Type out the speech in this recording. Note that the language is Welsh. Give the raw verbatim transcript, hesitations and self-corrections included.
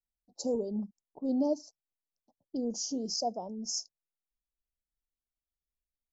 Tywyn, Gwynedd yw'r Rhys Evans.